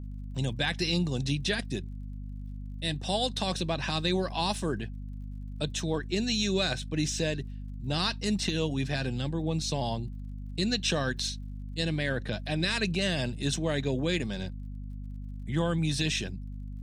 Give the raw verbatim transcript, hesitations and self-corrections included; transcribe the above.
you know, back to England dejected. And Paul talks about how they were offered a tour in the U S, but he said, not until we've had a number one song in the charts in America. And that, again, is where I go, wait a minute. You're a musician.